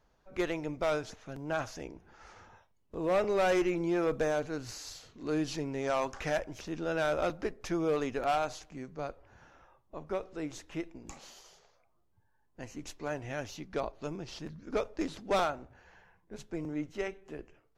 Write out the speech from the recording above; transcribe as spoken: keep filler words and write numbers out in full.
getting them both for nothing. One lady knew about us losing the old cat, and she said, "Leno, a bit too early to ask you, but I've got these kittens." And she explained how she got them. And she said, "We've got this one that's been rejected.